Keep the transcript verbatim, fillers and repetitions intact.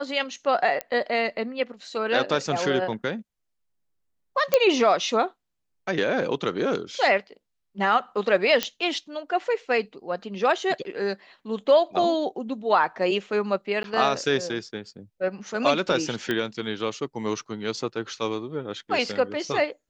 nós íamos para. A, a, a minha professora. É o Tyson Fury com quem? O Anthony Joshua. Ah, é? Outra vez? Certo. Não, outra vez. Este nunca foi feito. O Anthony Joshua uh, lutou com o, o Dubuaca e foi uma perda. Ah, sim, uh, sim, sim, sim. Foi, foi muito Olha, Tyson Fury e Anthony Joshua, como eu os conheço, até gostava de ver. Acho que foi isso que eu pensei.